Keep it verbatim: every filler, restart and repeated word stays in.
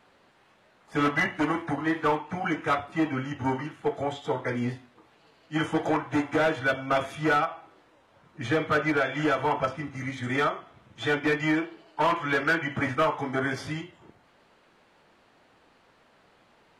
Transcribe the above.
C'est le but de nous tourner dans tous les quartiers de Libreville. Il faut qu'on s'organise. Il faut qu'on dégage la mafia. J'aime pas dire Ali avant parce qu'il ne dirige rien. J'aime bien dire entre les mains du président Komberensi.